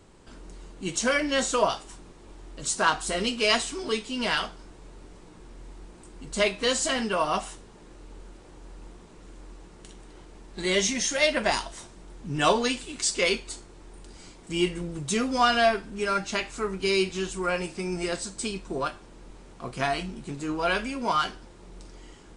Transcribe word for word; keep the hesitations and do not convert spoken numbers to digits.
You turn this off. It stops any gas from leaking out. You take this end off. There's your Schrader valve. No leak escaped. If you do want to, you know, check for gauges or anything, there's a T-port. Okay? You can do whatever you want.